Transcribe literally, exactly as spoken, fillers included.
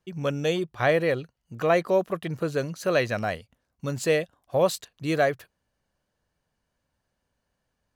मोननै भाइरेल ग्लाइक'प्रटीनफोरजों सोलायजानाय मोनसे ह'स्ट-डिराइभ्ड